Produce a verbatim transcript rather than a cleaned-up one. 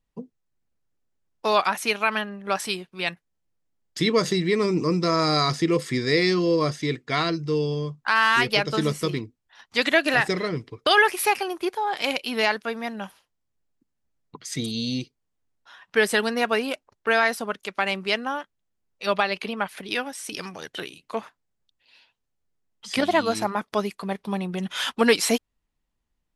O así ramen lo así, bien. Sí, pues así bien on- onda, así los fideos, así el caldo, y Ah, ya, después así entonces los sí. toppings. Yo creo que la, Hacer ramen, pues. todo lo que sea calentito es ideal para invierno. Sí, Pero si algún día podí, prueba eso porque para invierno o para el clima frío, sí es muy rico. ¿Qué otra cosa sí. más podéis comer como en invierno? Bueno, y sé